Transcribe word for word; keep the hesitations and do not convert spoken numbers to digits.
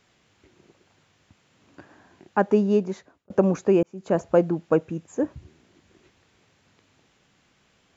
А ты едешь, потому что я сейчас пойду по пицце?